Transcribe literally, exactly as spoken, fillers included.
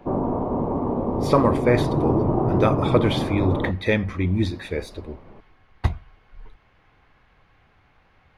Summer Festival and at the Huddersfield Contemporary Music Festival.